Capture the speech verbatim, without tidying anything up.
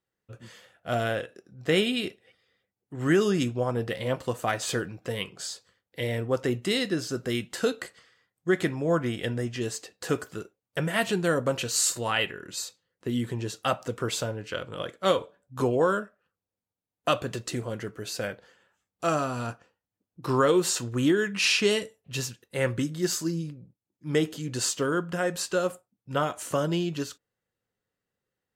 uh, they really wanted to amplify certain things. And what they did is that they took Rick and Morty and they just took the, imagine there are a bunch of sliders that you can just up the percentage of. And they're like, oh, gore, up it to two hundred percent. Uh, gross, weird shit, just ambiguously make you disturbed type stuff, not funny, just